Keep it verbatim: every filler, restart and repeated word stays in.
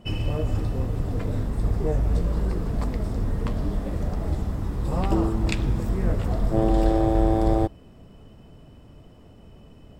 Yeah. Ah, here.